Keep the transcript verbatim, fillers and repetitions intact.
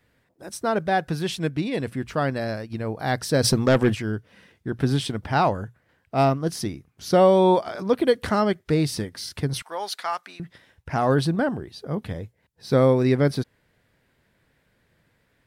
That's not a bad position to be in if you're trying to, you know, access and leverage your, your position of power. Um, let's see. So uh, looking at comic basics, can Skrulls copy powers and memories? Okay. So the events is